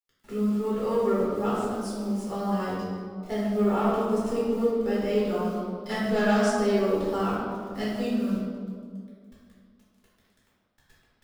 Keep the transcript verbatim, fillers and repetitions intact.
Gloom rolled over rough and smooth all night, and were out of the thick wood by day dawn, and whereas they rode hard, and we moon.